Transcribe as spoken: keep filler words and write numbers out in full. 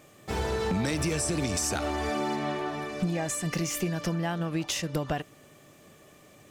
Medija servisa. Ja sam Kristina Tomljanović, dobar